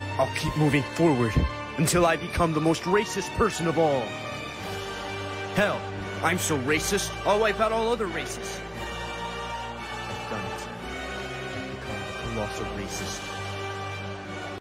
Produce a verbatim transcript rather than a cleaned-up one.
I'll keep moving forward until I become the most racist person of all. Hell, I'm so racist, I'll wipe out all other races. I've done it. I've become the colossal racist.